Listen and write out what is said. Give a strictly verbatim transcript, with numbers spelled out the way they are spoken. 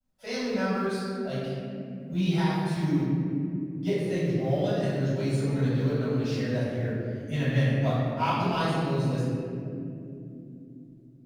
Family members, like, we have to get things rolling, and there's ways that we're gonna do it, and I'm gonna share that here in a minute, but optimizing those lists